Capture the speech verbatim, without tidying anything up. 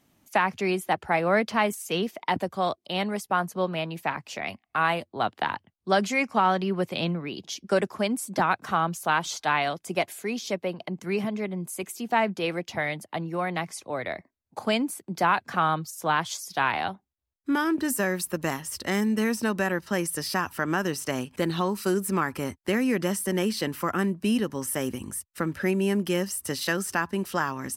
Factories that prioritize safe, ethical, and responsible manufacturing. I love that. Luxury quality within reach. Go to quince.com slash style to get free shipping and three sixty-five day returns on your next order. Quince.com slash style. Mom deserves the best, and there's no better place to shop for Mother's Day than Whole Foods Market. They're your destination for unbeatable savings, from premium gifts to show-stopping flowers.